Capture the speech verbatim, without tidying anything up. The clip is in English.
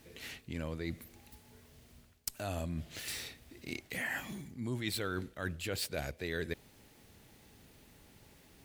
You know, they um, movies are, are just that. They are. They